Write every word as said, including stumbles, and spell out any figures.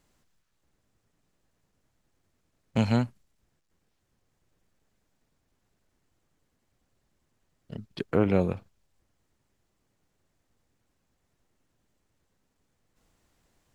Hı hı. Öyle olur.